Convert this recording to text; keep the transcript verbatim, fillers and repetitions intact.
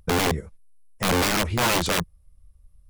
the menu. And now here is our